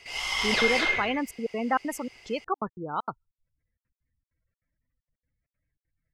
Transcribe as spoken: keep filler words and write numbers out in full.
இன்றிரவு பயணம் செய்ய வேண்டாம்னு சொன்ன கேட்க மாட்டியா?